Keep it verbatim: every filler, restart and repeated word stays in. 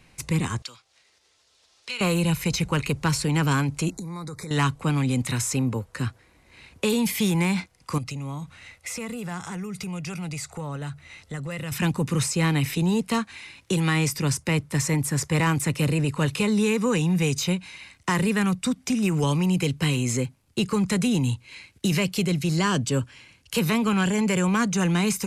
Disperato. Pereira fece qualche passo in avanti in modo che l'acqua non gli entrasse in bocca. E infine, continuò, si arriva all'ultimo giorno di scuola, la guerra franco-prussiana è finita, il maestro aspetta senza speranza che arrivi qualche allievo e invece arrivano tutti gli uomini del paese, i contadini, i vecchi del villaggio, che vengono a rendere omaggio al maestro